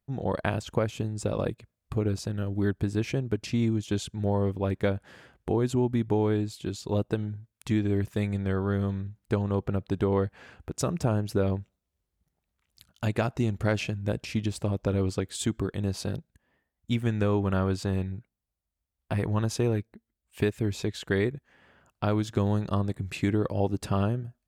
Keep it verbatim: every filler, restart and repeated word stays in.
or ask questions that like put us in a weird position. But Chi was just more of like a boys will be boys, just let them do their thing in their room, don't open up the door. But sometimes though, I got the impression that she just thought that I was like super innocent, even though when I was in, I want to say like fifth or sixth grade, I was going on the computer all the time